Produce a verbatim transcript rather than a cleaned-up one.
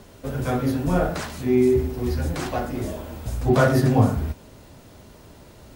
Kami semua di tulisannya bupati, bupati semua.